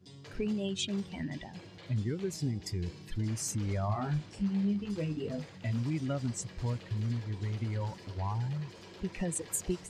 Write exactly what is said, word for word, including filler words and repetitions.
Cree Nation Canada. And you're listening to three C R Community Radio. And we love and support community radio. Why? Because it speaks